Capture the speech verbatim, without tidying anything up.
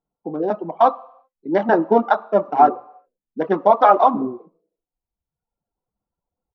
ومليانه طموحات ان احنا نكون اكثر سعاده، لكن في واقع الامر